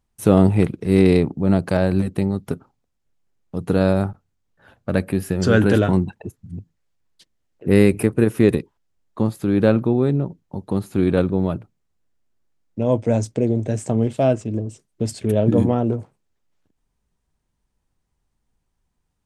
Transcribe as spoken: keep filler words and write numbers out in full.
So, Ángel, eh, bueno, acá le tengo ot- otra para que usted me Suéltela. responda. Eh, ¿qué prefiere? ¿Construir algo bueno o construir algo malo? No, pero las preguntas están muy fáciles. Construir algo Sí. malo.